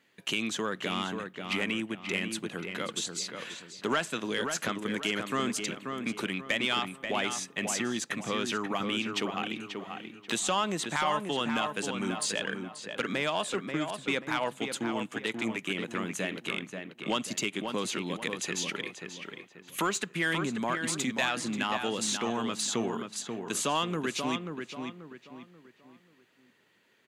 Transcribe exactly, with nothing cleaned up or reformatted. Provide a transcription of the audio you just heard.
The kings who are gone, who are gone Jenny would Jenny dance with her dance ghosts. With her ghosts. The rest of the lyrics come from the Game of Thrones team, including Benioff, Weiss, and series composer Ramin Djawadi. The song is powerful enough as a mood setter, but it may also prove to be a powerful tool in predicting the Game of Thrones endgame, once you take a closer look at its history. First appearing in Martin's two thousand novel A Storm of Swords, the song originally